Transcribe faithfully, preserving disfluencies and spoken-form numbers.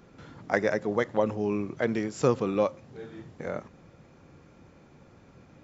I can I can whack one hole and they serve a lot. Yeah.